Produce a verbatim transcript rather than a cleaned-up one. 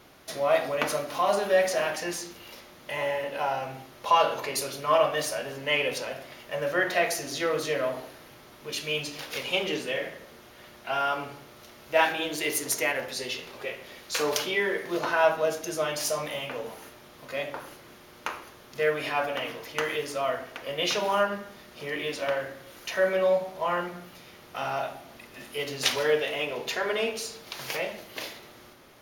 Why? When it's on positive x-axis and um, positive, okay, so it's not on this side, it's the negative side, and the vertex is zero, zero, which means it hinges there. Um, that means it's in standard position. Okay, so here we'll have, let's design some angle. Okay, there we have an angle. Here is our initial arm. Here is our terminal arm. Uh, it is where the angle terminates. Okay.